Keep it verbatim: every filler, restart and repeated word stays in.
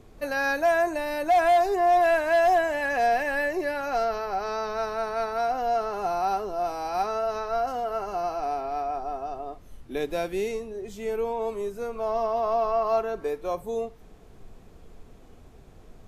لا لا لا لا يا لدوين شيرو مزمار بتوفو